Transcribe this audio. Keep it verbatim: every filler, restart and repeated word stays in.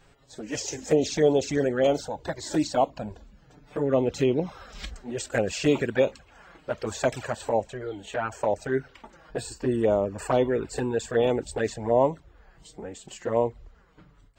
So just to finish shearing this yearling ram, so I'll pick his fleece up and throw it on the table and just kind of shake it a bit, let those second cuts fall through and the shaft fall through. This is the uh, the fiber that's in this ram. It's nice and long, it's nice and strong.